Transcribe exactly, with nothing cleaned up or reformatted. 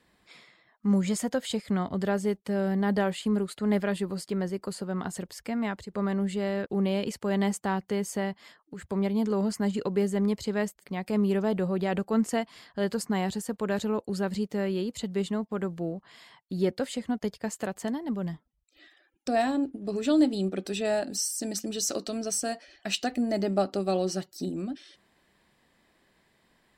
Může se to všechno odrazit na dalším růstu nevraživosti mezi Kosovem a Srbskem? Já připomenu, že Unie i Spojené státy se už poměrně dlouho snaží obě země přivést k nějaké mírové dohodě a dokonce letos na jaře se podařilo uzavřít její předběžnou podobu. Je to všechno teďka ztracené nebo ne? To já bohužel nevím, protože si myslím, že se o tom zase až tak nedebatovalo zatím.